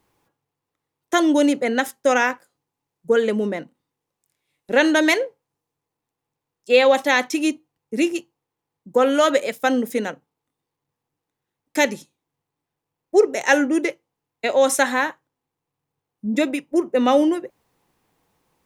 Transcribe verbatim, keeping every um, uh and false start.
tan ngoni ɓe naftoraka golle mumen. Rendo men ƴewata tigi rigi golloɓe e fannu final. Kadi ɓurɓe aldude e o saha njoɓi ɓurɓe mawnuɓe